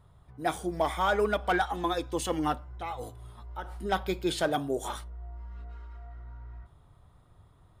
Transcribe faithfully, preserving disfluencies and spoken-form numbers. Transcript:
na humahalo na pala ang mga ito sa mga tao at nakikisalamuha.